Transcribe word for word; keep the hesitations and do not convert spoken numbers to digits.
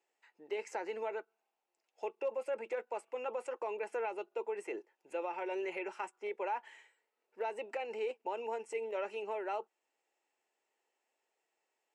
দেশ স্বাধীন হোৱাৰ সত্তৰ বছৰৰ ভিতৰত পঁচপন্ন বছৰ কংগ্ৰেছৰ ৰাজত্ব কৰিছিল জৱাহৰলাল নেহৰু শাস্ত্ৰীৰ পৰা ৰাজীৱ গান্ধী মনমোহন সিং নৰসিংহ ৰাও